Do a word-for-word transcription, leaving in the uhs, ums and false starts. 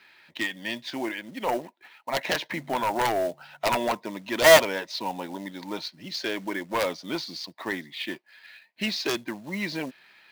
getting into it. And, you know, when I catch people on a roll, I don't want them to get out of that. So I'm like, let me just listen. He said what it was, and this is some crazy shit. He said the reason